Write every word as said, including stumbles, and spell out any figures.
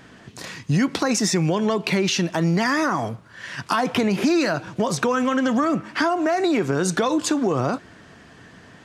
You place this in one location and now I can hear what's going on in the room. How many of us go to work